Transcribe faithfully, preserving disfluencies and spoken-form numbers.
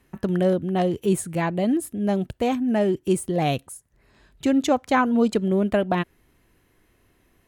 ទំនើបនៅ East Gardens និងផ្ទះនៅ East Lakes ជនជាប់ចោទមួយចំនួនត្រូវបាន